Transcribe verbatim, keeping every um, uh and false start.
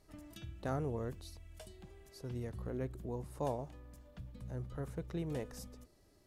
downwards so the acrylic will fall, and perfectly mixed.